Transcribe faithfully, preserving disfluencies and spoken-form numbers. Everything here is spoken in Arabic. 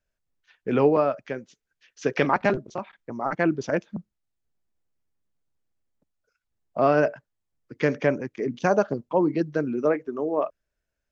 اللي هو كان كان معاه كلب، صح؟ كان معاه كلب ساعتها. اه، كان كان البتاع ده كان قوي جدا لدرجه ان هو